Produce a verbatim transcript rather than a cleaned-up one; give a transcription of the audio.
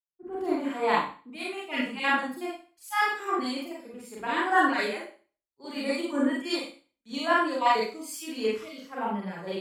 फोथायनो हाया बे मेकानिकआ मोनसे फिसा फाहामनायनि थाखाय बेसेबां रां लायो। ओरैबायदि मोनो दि बियो आंनि वालेटखौ सिरियै खालि खालामनो नाजायो।